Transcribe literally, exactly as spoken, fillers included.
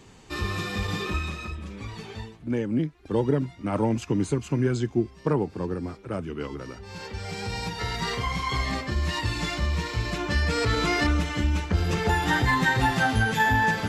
Dnevni program na romskom i srpskom jeziku prvog programa Radio Beograda.